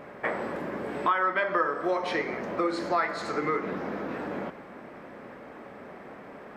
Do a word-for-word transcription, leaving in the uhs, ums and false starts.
I remember watching those flights to the moon.